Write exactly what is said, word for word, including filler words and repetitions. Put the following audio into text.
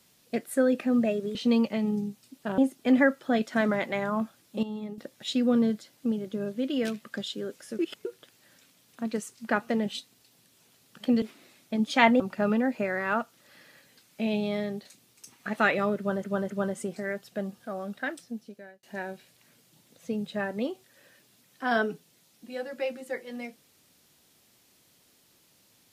It's Silicone Baby. And uh, he's in her playtime right now, and she wanted me to do a video because she looks so cute. I just got finished and chatting. I'm combing her hair out, and I thought y'all would want to want to want to see her. It's been a long time since you guys have seen Chadney. Um, the other babies are in there